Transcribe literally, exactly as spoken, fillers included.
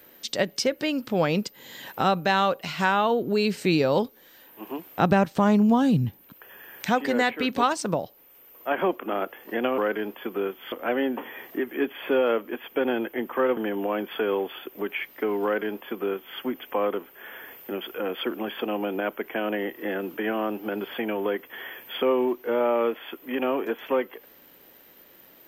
A tipping point about how we feel mm-hmm. about fine wine. How can yeah, that sure. be possible? I hope not. You know, right into the. I mean, it, it's uh, it's been an incredible in wine sales, which go right into the sweet spot of, you know, uh, certainly Sonoma and Napa County and beyond Mendocino Lake. So, uh, you know, it's like